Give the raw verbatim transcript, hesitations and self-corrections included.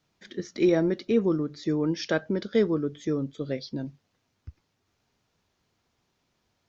ist eher mit Evolution statt mit Revolution zu rechnen.